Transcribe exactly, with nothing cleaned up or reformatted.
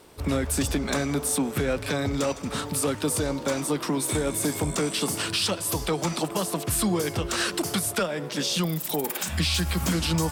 Neigt sich dem Ende zu, wer hat keinen Lappen und sagt, dass er im Benzer cruist, wer erzählt von Bitches? Scheiß doch der Hund drauf, passt auf zu, Alter, du bist eigentlich Jungfrau. Ich schicke Pigeon auf